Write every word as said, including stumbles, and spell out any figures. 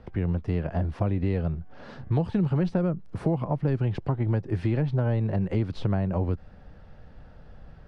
experimenteren en valideren. Mocht u hem gemist hebben, vorige aflevering sprak ik met Viresh Narain en Evert Semijn over het